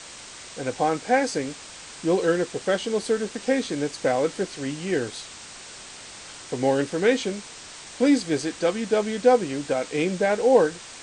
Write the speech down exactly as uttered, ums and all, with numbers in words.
and upon passing, you'll earn a professional certification that's valid for three years. For more information, please visit w w w dot aim dot org